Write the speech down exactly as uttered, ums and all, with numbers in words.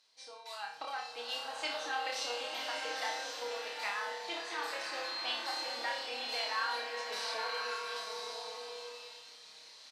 Pessoa proativa, se você é uma pessoa que tem facilidade de se comunicar, se você é uma pessoa que tem facilidade de liderar outras pessoas,